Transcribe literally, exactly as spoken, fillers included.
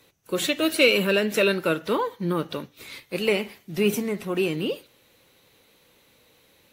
કોશેટો છે એ હલનચલન કરતો નહોતો, એટલે દ્વિજને થોડી એની